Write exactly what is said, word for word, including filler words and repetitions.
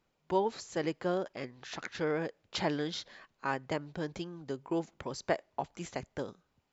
Both cyclical and structural challenges are dampening the growth prospects of this sector